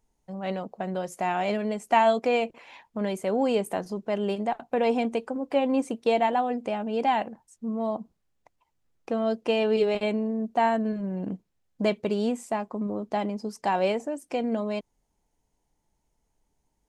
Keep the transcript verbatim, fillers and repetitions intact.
Bueno, cuando está en un estado que uno dice, uy, está súper linda, pero hay gente como que ni siquiera la voltea a mirar, es como, como que viven tan deprisa, como tan en sus cabezas que no ven